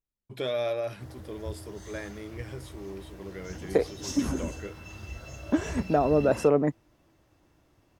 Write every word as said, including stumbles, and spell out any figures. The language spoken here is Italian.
Tutta la tutto il vostro planning su su quello che avete Sì. visto su TikTok. No, vabbè, solame